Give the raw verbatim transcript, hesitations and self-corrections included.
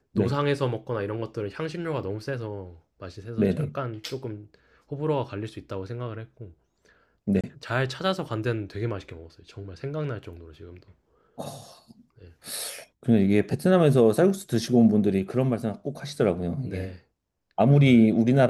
네. 노상에서 먹거나 이런 것들은 향신료가 너무 세서 맛이 세서 네네. 잠깐 조금 호불호가 갈릴 수 있다고 생각을 했고 네. 잘 찾아서 간 데는 되게 맛있게 먹었어요. 정말 생각날 정도로 지금도. 어, 네. 그냥 이게 베트남에서 쌀국수 드시고 온 분들이 그런 말씀 꼭 하시더라고요. 이게 네. 아무리 우리나라